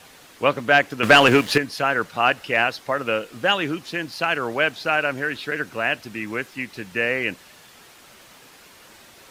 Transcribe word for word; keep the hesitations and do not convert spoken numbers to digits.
Welcome back to the Valley Hoops Insider Podcast, part of the Valley Hoops Insider website. I'm Harry Schrader, glad to be with you today. And